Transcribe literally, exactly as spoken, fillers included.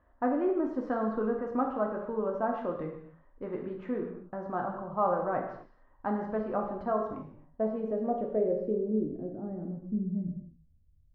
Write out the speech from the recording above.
I believe Mister Solmes will look as much like a fool as I shall do, if it be true, as my uncle Harlowe writes, and as Betty often tells me, that he is as much afraid of seeing me as I am of seeing him.